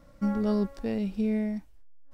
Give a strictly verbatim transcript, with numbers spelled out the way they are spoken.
A little bit here.